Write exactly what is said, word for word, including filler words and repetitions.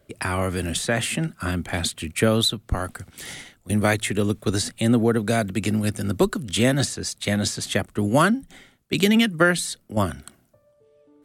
The Hour of Intercession. I'm Pastor Joseph Parker. We invite you to look with us in the Word of God to begin with in the book of Genesis, Genesis chapter one, beginning at verse one.